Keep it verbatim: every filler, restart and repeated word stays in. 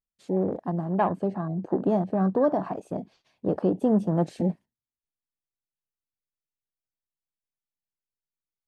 是啊南岛非常普遍、非常多的海鲜，也可以尽情的吃。